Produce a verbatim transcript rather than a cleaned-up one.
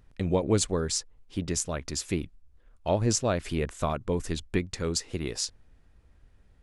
And what was worse, he disliked his feet. All his life he had thought both his big toes hideous.